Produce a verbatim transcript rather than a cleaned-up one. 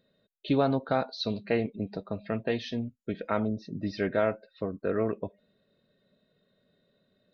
Kiwanuka soon came into confrontation with Amin's disregard for the rule of